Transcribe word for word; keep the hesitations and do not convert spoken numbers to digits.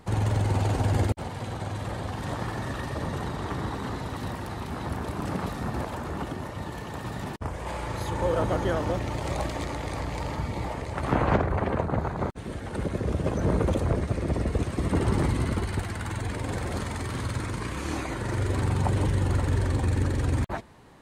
Sigura pra aqui, ó.